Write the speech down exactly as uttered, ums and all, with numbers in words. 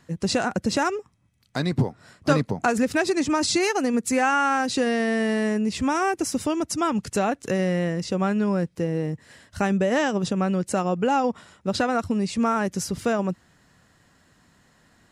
אתה, ש... אתה שם? אני פה, טוב, אני פה. אז לפני שנשמע שיר, אני מציעה שנשמע את הסופרים עצמם קצת. שמענו את חיים באר ושמענו את שרה בלאו, ועכשיו אנחנו נשמע את הסופר...